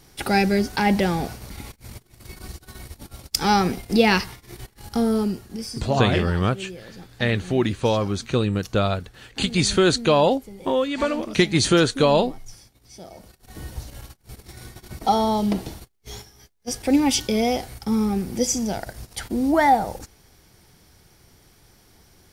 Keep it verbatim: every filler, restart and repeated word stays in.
subscribers. I don't. Um, yeah. Um, this is Thank you very much. And forty-five was Killing McDard. Kicked his first goal. Oh, you better watch. Kicked his first goal. So, um, that's pretty much it. Um, this is our twelve.